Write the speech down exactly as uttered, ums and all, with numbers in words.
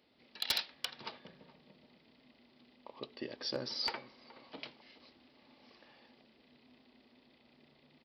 Clip the excess.